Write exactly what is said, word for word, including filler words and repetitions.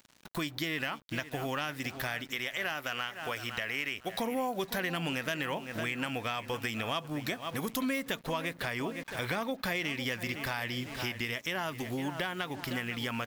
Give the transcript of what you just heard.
kuingirira na kuhura thirikari iria irathana kwa ihinda riri. Gukorwo gutari na mung'ethaniro wina mugambo thiini wa bunge ni gutumite kwage kayu ga gukairiria thirikari hindi iria irathugunda na gukinyaniria